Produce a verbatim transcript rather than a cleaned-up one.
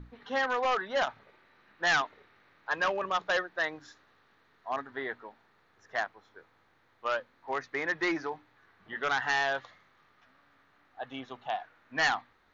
Camera loaded, yeah. Now, I know one of my favorite things on a vehicle is capless fill. But, of course, being a diesel, you're going to have a diesel cap. Now,